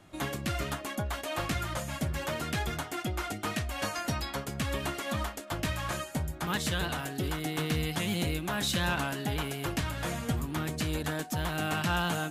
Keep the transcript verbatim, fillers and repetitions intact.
Masha Allah, Masha Allah, Mama Jirata.